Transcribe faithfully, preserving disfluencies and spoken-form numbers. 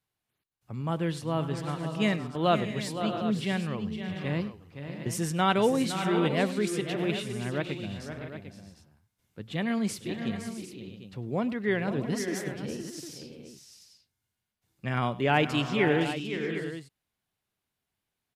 A mother's love is not, again, beloved, we're speaking generally, okay? This is not always true in every situation, and I recognize that. But generally speaking, to one degree or another, this is the case. Now, the idea here is